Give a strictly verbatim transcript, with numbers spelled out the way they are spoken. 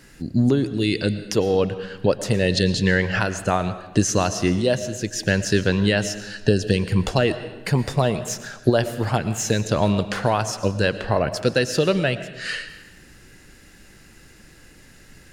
absolutely adored what Teenage Engineering has done this last year. Yes, it's expensive, and yes, there's been complaint, complaints left, right, and center on the price of their products, but they sort of make